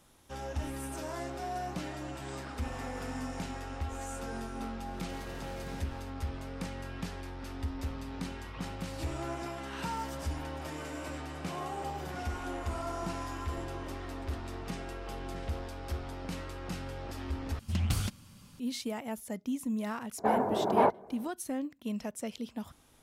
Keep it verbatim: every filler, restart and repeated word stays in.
Ishia erst seit diesem Jahr als Band besteht, die Wurzeln gehen tatsächlich noch